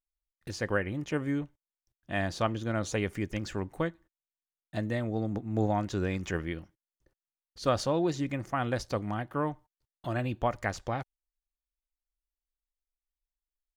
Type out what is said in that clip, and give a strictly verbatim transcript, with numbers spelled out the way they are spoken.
it's a great interview. And so I'm just going to say a few things real quick, and then we'll move on to the interview. So as always, you can find Let's Talk Micro on any podcast platform.